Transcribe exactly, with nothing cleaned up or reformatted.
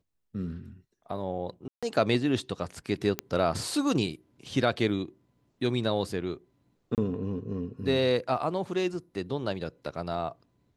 うん、あの何か目印とかつけてよったらすぐに開ける、読み直せる、うんうんうんうん、で、あ、あのフレーズってどんな意味だったかな、